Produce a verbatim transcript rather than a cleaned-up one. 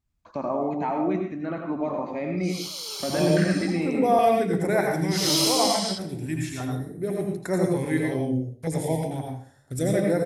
اكتر او اتعودت ان انا اكله بره، فاهمني؟ فده اللي اه ممكن مخليني. بقى اللي بتريح دماغك الموضوع عامة ما بتغيبش، يعني بياخد كذا طريقة وكذا خطوة. كان زمانك